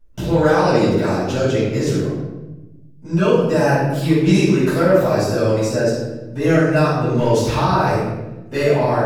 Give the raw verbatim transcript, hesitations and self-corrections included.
plurality of God judging Israel. Note that he immediately clarifies, though, and he says, they are not the Most High, they are